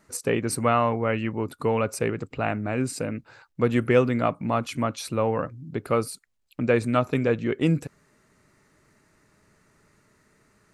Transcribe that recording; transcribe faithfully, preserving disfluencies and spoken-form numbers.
state as well, where you would go, let's say, with a plant medicine, but you're building up much, much slower because there's nothing that you intake